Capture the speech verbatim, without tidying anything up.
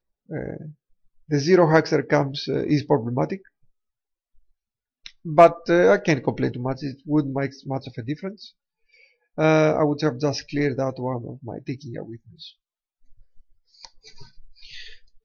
uh, the zero huckster comes uh, is problematic. But uh, I can't complain too much. It wouldn't make much of a difference. Uh, I would have just cleared out one of my taking away with me.